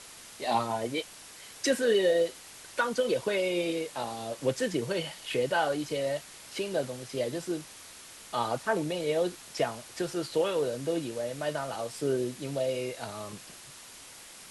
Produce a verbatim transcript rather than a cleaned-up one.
啊，也就是当中也会啊，我自己会学到一些新的东西啊，就是啊，它里面也有讲，就是所有人都以为麦当劳是因为呃